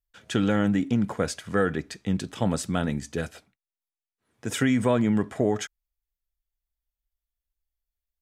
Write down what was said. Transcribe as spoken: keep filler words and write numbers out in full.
to learn the inquest verdict into Thomas Manning's death. The three-volume report